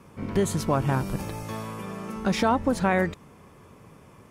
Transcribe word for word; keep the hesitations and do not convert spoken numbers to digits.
This is what happened. A shop was hired